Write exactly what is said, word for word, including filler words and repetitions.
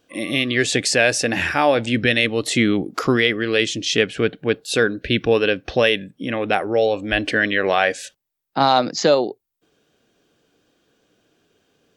in your success, and how have you been able to create relationships with, with certain people that have played, you know, that role of mentor in your life? Um, so